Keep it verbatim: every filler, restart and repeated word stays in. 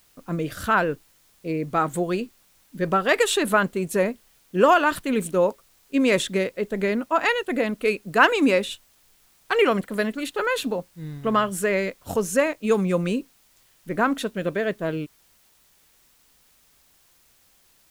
המיכל אה, בעבורי, וברגע שהבנתי את זה, לא הלכתי לבדוק אם יש את הגן או אין את הגן, כי גם אם יש, אני לא מתכוונת להשתמש בו. Mm. כלומר, זה חוזה יומיומי, וגם כשאת מדברת על